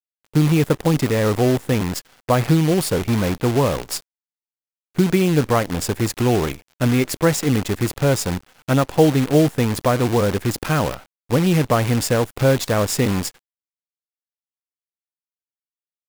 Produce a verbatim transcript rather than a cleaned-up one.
whom he hath appointed heir of all things, by whom also he made the worlds. Who being the brightness of his glory, and the express image of his person, and upholding all things by the word of his power, when he had by himself purged our sins,